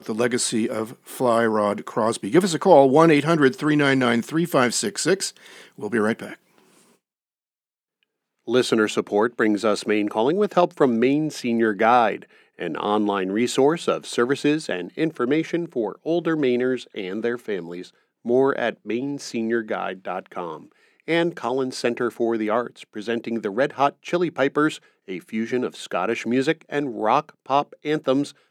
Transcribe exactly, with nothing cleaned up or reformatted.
the legacy of Fly Rod Crosby. Give us a call, one eight hundred three nine nine three five six six. We'll be right back. Listener support brings us Maine Calling with help from Maine Senior Guide, an online resource of services and information for older Mainers and their families. More at maine senior guide dot com. And Collins Center for the Arts, presenting the Red Hot Chili Pipers, a fusion of Scottish music and rock pop anthems